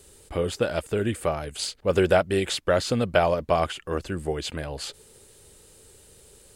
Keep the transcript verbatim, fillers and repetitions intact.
Oppose the F thirty-fives, whether that be expressed in the ballot box or through voicemails.